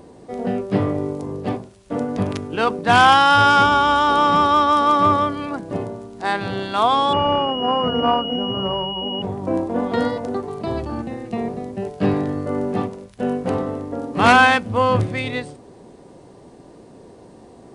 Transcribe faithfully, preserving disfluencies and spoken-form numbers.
Look down and long, oh, lonesome road. My poor feet is